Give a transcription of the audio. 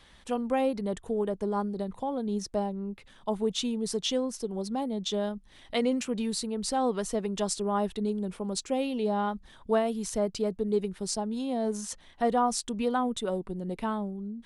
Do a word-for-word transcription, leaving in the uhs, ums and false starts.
John Braden had called at the London and Colonies Bank, of which he, Mister Chilstone, was manager, and introducing himself as having just arrived in England from Australia, where he said he had been living for some years, had asked to be allowed to open an account.